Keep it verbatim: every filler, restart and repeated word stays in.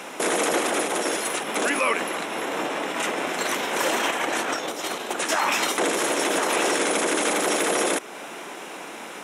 Reloading.